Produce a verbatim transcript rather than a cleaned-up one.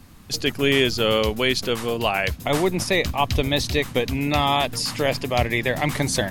Optimistically is a waste of a life. I wouldn't say optimistic, but not stressed about it either. I'm concerned.